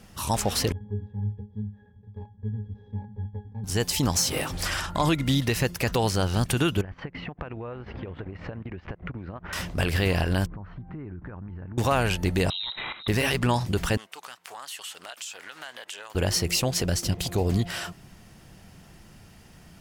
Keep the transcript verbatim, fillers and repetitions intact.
renforcer aide financière. En rugby, défaite quatorze à vingt-deux de la section paloise qui recevait samedi le Stade Toulousain. Malgré l'intensité et le cœur mis à l'ouvrage des B A, les Verts et Blancs ne prennent aucun point sur ce match. Le manager de la section, Sébastien Piccoroni,